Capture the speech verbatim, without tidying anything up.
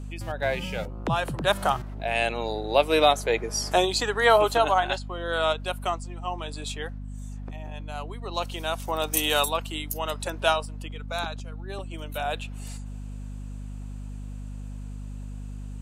Two Smart Guys show. Live from DEF CON. And lovely Las Vegas. And you see the Rio Hotel behind us where uh, DEF CON's new home is this year. And uh, we were lucky enough, one of the uh, lucky one of ten thousand to get a badge, a real human badge.